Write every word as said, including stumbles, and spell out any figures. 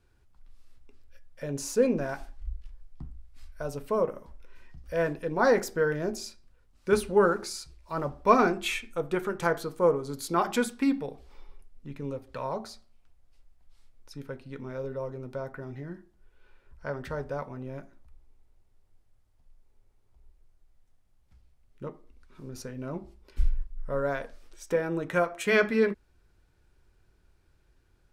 and send that as a photo. And in my experience, this works on a bunch of different types of photos. It's not just people. You can lift dogs. Let's see if I can get my other dog in the background here. I haven't tried that one yet. Nope, I'm gonna say no. All right, Stanley Cup champion.